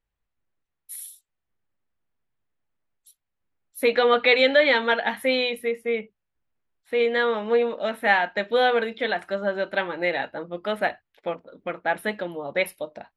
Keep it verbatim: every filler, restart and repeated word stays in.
Sí, como queriendo llamar, así, sí, sí, sí, sí, no, muy, o sea, te pudo haber dicho las cosas de otra manera, tampoco, o sea, por, portarse como déspota.